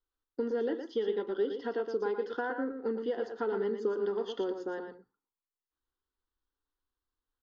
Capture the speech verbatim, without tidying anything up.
Unser letztjähriger Bericht hat dazu beigetragen, und wir als Parlament sollten darauf stolz sein.